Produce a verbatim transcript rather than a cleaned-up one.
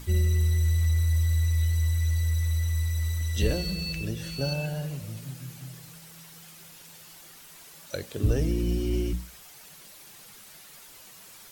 Gently flying like a lake